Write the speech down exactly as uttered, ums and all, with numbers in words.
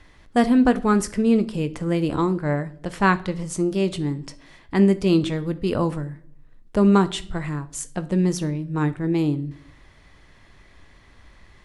Let him but once communicate to Lady Ongar the fact of his engagement, and the danger would be over, though much, perhaps, of the misery might remain.